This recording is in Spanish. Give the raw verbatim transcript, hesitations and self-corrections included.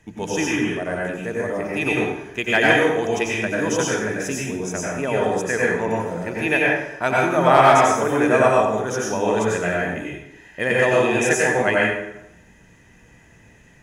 Imposible para el quinteto argentino, que cayó ochenta y dos a setenta y cinco en Santiago del Estero, norte de Argentina, ante una base que fue liderada por tres jugadores de la N B A. El estadounidense Conway